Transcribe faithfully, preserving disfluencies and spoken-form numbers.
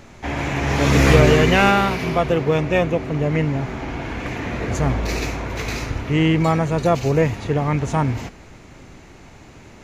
Untuk biayanya empat ribu N T untuk penjaminnya. Bisa di mana saja boleh, silakan pesan.